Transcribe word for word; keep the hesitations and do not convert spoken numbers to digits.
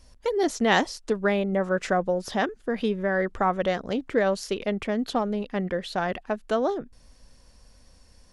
In this nest, the rain never troubles him, for he very providently drills the entrance on the underside of the limb.